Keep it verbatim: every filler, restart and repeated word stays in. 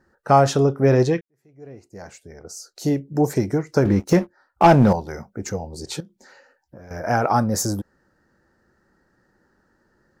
karşılık verecek bir figüre ihtiyaç duyarız. Ki bu figür tabii ki anne oluyor birçoğumuz için. Eğer annesiz